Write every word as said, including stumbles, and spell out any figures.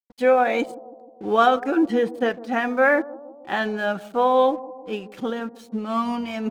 Joyce, welcome to September and the full eclipse moon in